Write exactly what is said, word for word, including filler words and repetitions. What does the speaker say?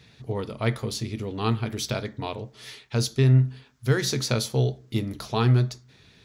or the icosahedral non-hydrostatic model, has been very successful in climate